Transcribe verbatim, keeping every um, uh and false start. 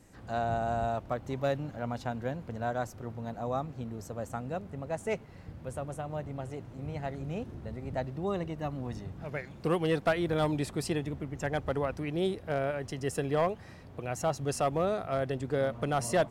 Uh, Parthiban Ramachandran, Penyelaras Perhubungan Awam Hindu Savai Sanggam. Terima kasih bersama-sama di masjid ini hari ini, dan juga kita ada dua lagi tamu je. Baik, turut menyertai dalam diskusi dan juga perbincangan pada waktu ini uh, Encik Jason Leong, pengasas bersama uh, dan juga penasihat